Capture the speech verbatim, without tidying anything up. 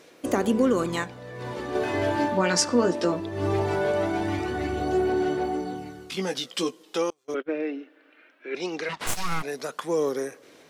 di Bologna. Buon ascolto. Prima di tutto vorrei ringraziare da cuore